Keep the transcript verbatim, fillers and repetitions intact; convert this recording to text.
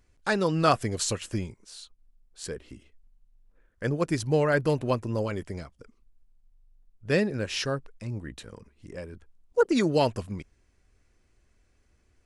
"I know nothing of such things," said he. "And what is more, I don't want to know anything of them." Then, in a sharp, angry tone, he added, "What do you want of me?"